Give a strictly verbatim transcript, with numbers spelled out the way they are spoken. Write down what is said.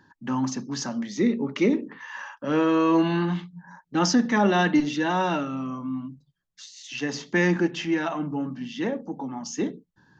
Donc, c'est pour s'amuser, OK? Euh, dans ce cas-là, déjà, euh, j'espère que tu as un bon budget pour commencer.